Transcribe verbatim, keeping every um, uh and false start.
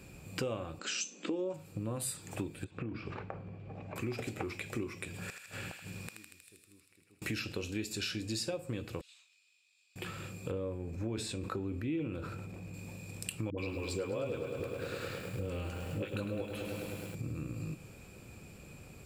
Так, что у нас тут из плюшек? Плюшки, плюшки, плюшки. Видим все плюшки. Тут пишут аж двести шестьдесят метров. восемь колыбельных. Мы можем разговаривать. Бергамот.